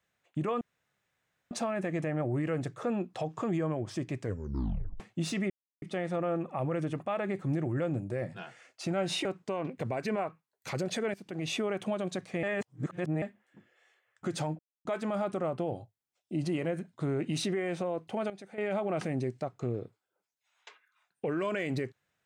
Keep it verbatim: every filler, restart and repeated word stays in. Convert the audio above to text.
이런 차원이 되게 되면 오히려 이제 큰, 더 큰 위험이 올 수 있기 때문에 이씨비 입장에서는 아무래도 좀 빠르게 금리를 올렸는데 네. 지난 시였던 그러니까 마지막 가장 최근에 있었던 게 시월에 통화정책회의 그 전까지만 하더라도 이제 얘네 그 이씨비에서 통화정책 회의를 하고 나서 이제 딱 그 언론에 이제